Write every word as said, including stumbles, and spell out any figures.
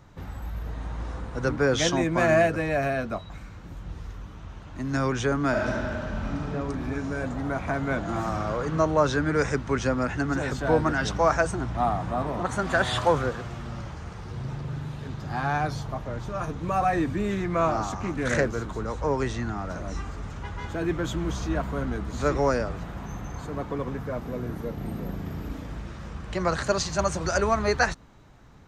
هذا باش قال لي ما هذا يا هذا إنه الجمال إنه الجمال بما حمل. آه وإن الله جميل يحب الجمال. احنا ما نحبوه ما نعشقوه حسن. اه ضروري خصنا نتعشقوا فيه. نتعشقوا فيه. شو واحد ما راهي بيما شو كيدير هذا؟ خيب الكولور اوريجينال هذا. شو هذه باش موشي يا خويا مهدي؟ في غويال. شو هذا الكولور اللي فيها في لي زير كيما بعد اختار شي تناسق الالوان ما يطيحش.